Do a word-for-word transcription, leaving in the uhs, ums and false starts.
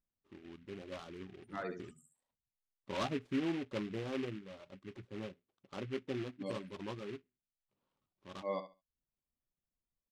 والدنيا جايه عليه ومش عارف ايه. ايوه. فواحد فيهم كان بيعمل ابلكيشنات، عارف انت الناس بتوع اه. البرمجه ايه، فراح اه.